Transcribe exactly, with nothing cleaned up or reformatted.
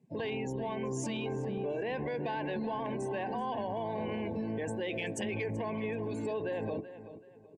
plays one scene, but everybody wants their own. Yes, they can take it from you, so therefore